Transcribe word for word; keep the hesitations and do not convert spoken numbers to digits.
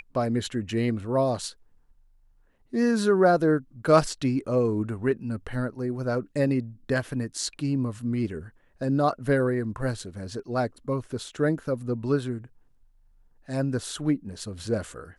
by Mister James Ross. It is a rather gusty ode, written apparently without any definite scheme of meter, and not very impressive, as it lacks both the strength of the blizzard and the sweetness of zephyr.